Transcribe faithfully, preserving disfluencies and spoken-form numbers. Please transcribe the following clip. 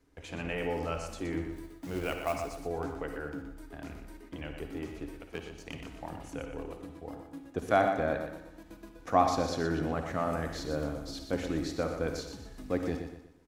enables us to move that process forward quicker and, you know, get the efficiency and performance that we're looking for. The fact that processors and electronics, uh, especially stuff that's like the